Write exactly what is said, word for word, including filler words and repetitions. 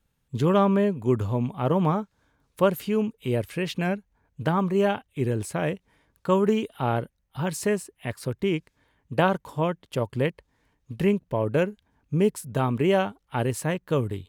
ᱡᱚᱲᱟᱣ ᱢᱮ good home ᱟᱨᱳᱢᱟ perfume air freshener ᱫᱟᱢ ᱨᱮᱭᱟᱜ ᱤᱨᱟᱹᱞ ᱥᱟᱭ ᱠᱟᱹᱣᱰᱤ ᱟᱨ Hershey's exotic dark hot chocolate drink powder mix ᱫᱟᱢ ᱨᱮᱭᱟᱜ ᱟᱨᱮᱥᱟᱭ ᱠᱟᱹᱣᱰᱤ ᱾